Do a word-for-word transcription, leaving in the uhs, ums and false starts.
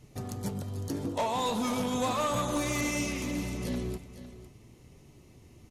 All who are weak